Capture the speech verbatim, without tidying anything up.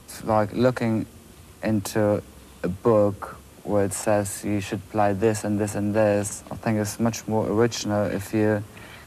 It's like looking into a book where it says you should apply this and this and this. I think it's much more original if you